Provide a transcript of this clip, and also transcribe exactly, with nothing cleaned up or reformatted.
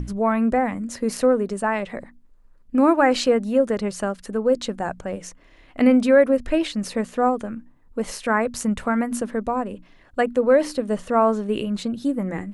warring barons who sorely desired her, nor why she had yielded herself to the witch of that place, and endured with patience her thraldom, with stripes and torments of her body, like the worst of the thralls of the ancient heathen men.